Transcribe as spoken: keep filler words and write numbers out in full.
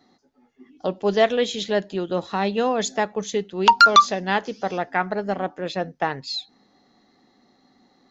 El poder legislatiu d'Ohio està constituït pel Senat i per la Cambra de Representants.